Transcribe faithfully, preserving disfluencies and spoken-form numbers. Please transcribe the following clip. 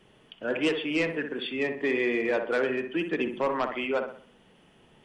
Al día siguiente el presidente a través de Twitter informa que iban